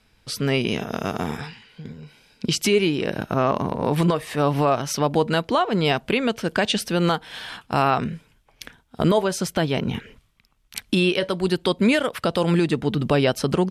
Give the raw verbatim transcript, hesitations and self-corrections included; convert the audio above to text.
истерии вновь в свободное плавание примет качественно новое состояние. И это будет тот мир, в котором люди будут бояться друг